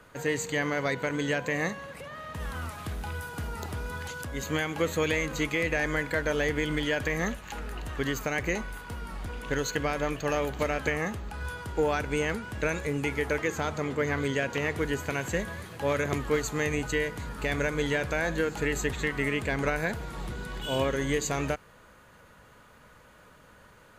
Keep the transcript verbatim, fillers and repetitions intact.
ऐसे इसके हमें वाइपर मिल जाते हैं। इसमें हमको सोलह इंची के डायमंड का डलाई व्हील मिल जाते हैं कुछ इस तरह के। फिर उसके बाद हम थोड़ा ऊपर आते हैं, O R V M turn indicator के साथ हमको यहाँ मिल जाते हैं कुछ इस तरह से। और हमको इसमें नीचे कैमरा मिल जाता है जो तीन सौ साठ डिग्री कैमरा है और ये शानदार